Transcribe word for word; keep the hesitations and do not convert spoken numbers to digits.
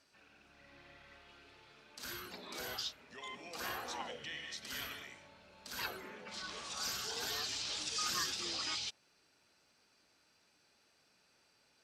Your warriors have engaged the enemy.